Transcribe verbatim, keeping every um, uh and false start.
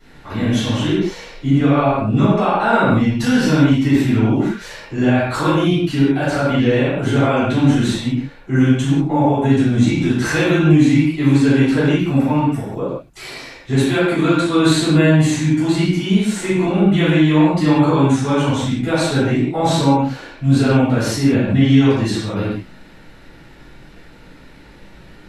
Rien ne changé. Il y aura non pas un, mais deux invités fil rouge. La chronique atrabilaire, Gérald dont je suis, le tout enrobé de musique, de très bonne musique, et vous allez très vite comprendre pourquoi. J'espère que votre semaine fut positive, féconde, bienveillante, et encore une fois, j'en suis persuadé, ensemble, nous allons passer la meilleure des soirées.